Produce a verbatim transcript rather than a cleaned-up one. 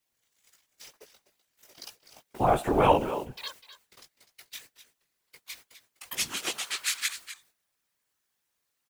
Plaster weld.